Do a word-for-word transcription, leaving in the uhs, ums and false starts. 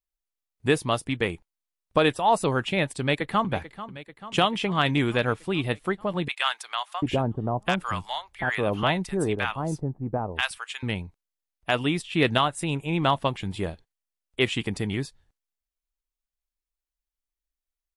This must be bait. But it's also her chance to make a comeback. Zheng Xinghai knew that her fleet had frequently begun to malfunction, to malfunction after a long period, after a of, long high period of high-intensity battles. As for Chen Ming, at least she had not seen any malfunctions yet. If she continues,